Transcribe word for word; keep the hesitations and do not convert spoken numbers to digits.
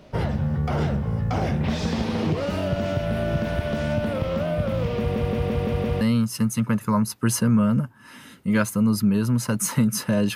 Tem cento e cinquenta quilômetros por semana e gastando os mesmos setecentos reais de